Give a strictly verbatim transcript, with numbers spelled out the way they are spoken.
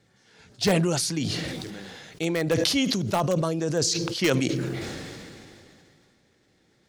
Generously. Amen. Amen. The key to double-mindedness, hear me.